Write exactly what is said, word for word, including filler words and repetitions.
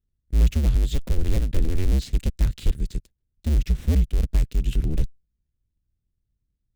مےٚ چھُ وَہمہٕ زِ کورِیر ڈیلیوری منٛز ہیٚکہِ تاخیر گٔژھِتھ تہٕ مےٚ چھُ فوری طور پیکیج ضروٗرت